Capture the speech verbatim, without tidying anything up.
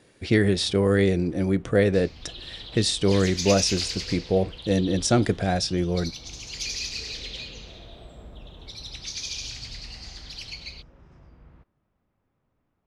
hear his story, and, and we pray that his story blesses the people in, in some capacity, Lord.